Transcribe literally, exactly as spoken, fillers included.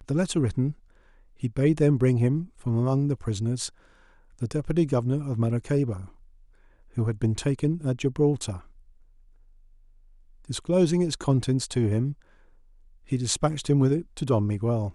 The letter written, he bade them bring him from among the prisoners the deputy governor of Maracaibo, who had been taken at Gibraltar. Disclosing its contents to him, he dispatched him with it to Don Miguel.